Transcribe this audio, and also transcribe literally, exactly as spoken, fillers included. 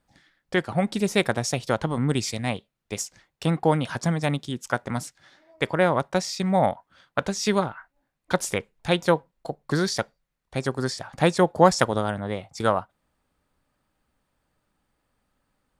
というか、本気で成果出したい人は多分無理してないです。健康にはちゃめちゃに気使ってます。で、これは私も、私は、かつて体調崩した、体調崩した、体調壊したことがあるので、違うわ。